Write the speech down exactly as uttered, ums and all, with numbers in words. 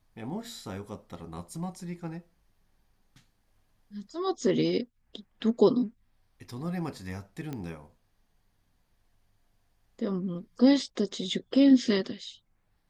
え、もしさ、よかったら夏祭りかね。夏祭り？ど、どこの？え、隣町でやってるんだよ。でも、私たち受験生だし。